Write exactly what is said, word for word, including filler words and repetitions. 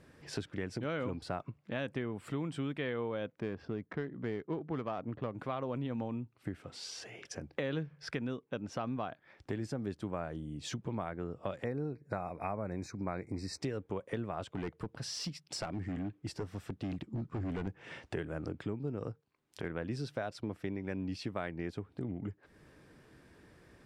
Så skulle de altså klumpe sammen. Ja, det er jo fluens udgave at uh, sidde i kø ved Åboulevarden klokken kvart over ni om morgenen. Fy for satan. Alle skal ned ad den samme vej. Det er ligesom, hvis du var i supermarkedet, og alle, der arbejder inde i supermarkedet, insisterede på, at alle varer skulle lægge på præcis den samme hylde, i stedet for at fordele det ud på hylderne. Det ville være noget klumpet noget. Det ville være lige så svært som at finde en eller anden nichevej i Netto. Det er umuligt.